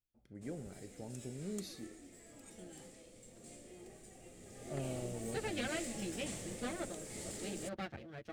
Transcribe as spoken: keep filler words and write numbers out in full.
不用来装东西。呃，就它原来里面已经装了东西了，所以没有办法用来装